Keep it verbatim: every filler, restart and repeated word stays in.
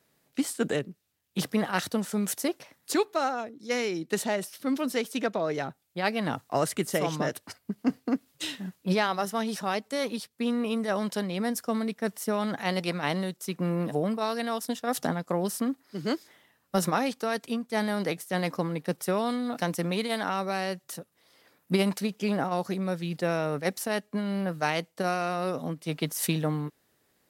bist du denn? Ich bin achtundfünfzig. Super, yay. Das heißt fünfundsechziger Baujahr. Ja, genau. Ausgezeichnet. Ja, was mache ich heute? Ich bin in der Unternehmenskommunikation einer gemeinnützigen Wohnbaugenossenschaft, einer großen. Mhm. Was mache ich dort? Interne und externe Kommunikation, ganze Medienarbeit. Wir entwickeln auch immer wieder Webseiten weiter und hier geht es viel um